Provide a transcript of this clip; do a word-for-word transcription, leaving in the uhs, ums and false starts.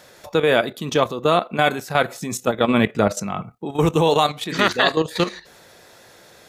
hafta veya ikinci haftada neredeyse herkesi Instagram'dan eklersin abi. Bu burada olan bir şey değil. Daha doğrusu